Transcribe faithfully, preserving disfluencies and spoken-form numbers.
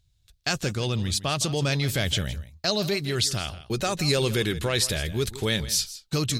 Ethical and responsible manufacturing. Elevate your style without the elevated price tag with Quince. Go to